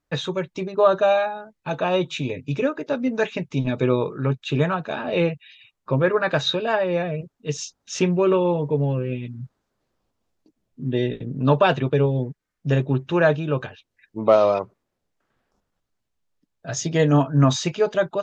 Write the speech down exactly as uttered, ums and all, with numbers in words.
es súper típico acá, acá de Chile. Y creo que también de Argentina, pero los chilenos acá, eh, comer una cazuela eh, es símbolo como de, de, no patrio, pero de la cultura aquí local. Va, va. Así que no, no sé qué otra cosa